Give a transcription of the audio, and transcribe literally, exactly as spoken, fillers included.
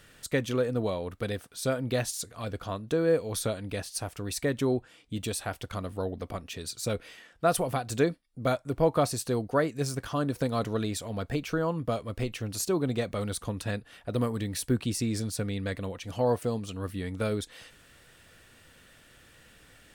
schedule it in the world. But if certain guests either can't do it or certain guests have to reschedule, you just have to kind of roll the punches. So that's what I've had to do. But the podcast is still great. This is the kind of thing I'd release on my Patreon, but my patrons are still going to get bonus content. At the moment, we're doing spooky season, so me and Megan are watching horror films and reviewing those.